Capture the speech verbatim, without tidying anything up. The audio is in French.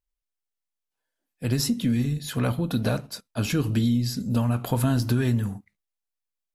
Elle est située sur la route d'Ath à Jurbise dans la province de Hainaut.